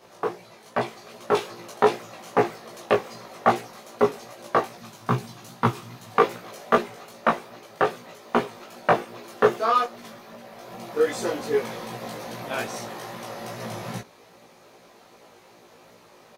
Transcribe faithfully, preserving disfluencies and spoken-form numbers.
Stop. thirty-seven two. Nice.